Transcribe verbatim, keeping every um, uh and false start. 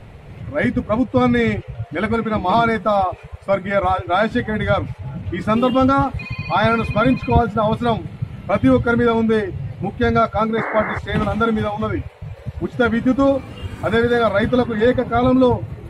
రైతు ప్రభుత్వాన్ని నెలకొల్పిన మహానేత స్వర్గీయ రాజశేఖర రెడ్డి గారు. ఈ సందర్భంగా ఆయనను స్మరించుకోవాల్సిన అవసరం ప్రతి ఒక్కరి మీద ఉంది. ముఖ్యంగా కాంగ్రెస్ పార్టీ శ్రేణులందరి మీద ఉన్నది. ఉచిత విద్యుత్, అదేవిధంగా రైతులకు ఏకకాలంలో